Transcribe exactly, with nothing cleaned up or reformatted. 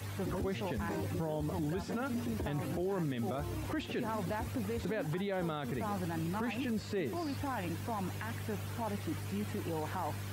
question from listener and forum member Christian. It's about video marketing. Christian says, retiring from active politics due to ill health.